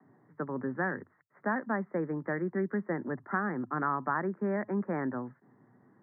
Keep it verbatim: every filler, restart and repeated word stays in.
Vegetable desserts. Start by saving thirty-three percent with Prime on all body care and candles.